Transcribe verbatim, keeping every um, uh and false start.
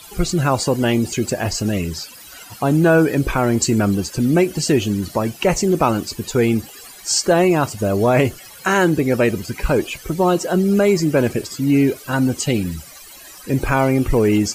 person household names through to S M Es. I know empowering team members to make decisions by getting the balance between staying out of their way and being available to coach provides amazing benefits to you and the team. Empowering employees